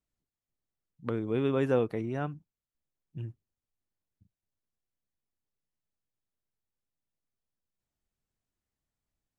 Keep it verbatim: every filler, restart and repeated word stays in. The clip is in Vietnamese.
bởi bởi vì bây giờ cái um, ừ,